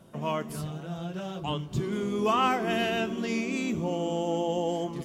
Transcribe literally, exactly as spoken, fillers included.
hearts unto our heavenly home.